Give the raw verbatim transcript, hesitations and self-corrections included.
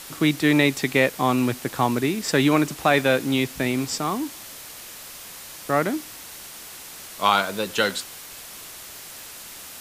We do need to get on with the comedy. So you wanted to play the new theme song, Broden? Oh, that joke's...